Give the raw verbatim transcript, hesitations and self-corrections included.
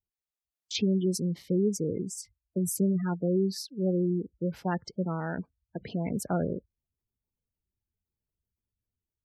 changes in phases and seeing how those really reflect in our appearance, our